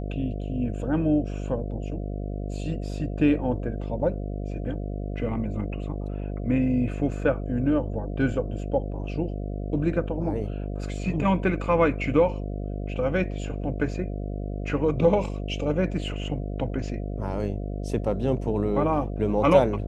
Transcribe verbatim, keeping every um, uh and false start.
qui, qui vraiment faut faire attention. Si, si tu es en télétravail, c'est bien, tu es à la maison et tout ça, mais il faut faire une heure, voire deux heures de sport par jour, Ah obligatoirement. oui. Parce que si tu es en télétravail, tu dors, tu te réveilles, tu es sur ton P C, tu redors, tu te réveilles, tu es sur son- ton P C. Ah oui. C'est pas bien pour le, Voilà. le Alors, mental.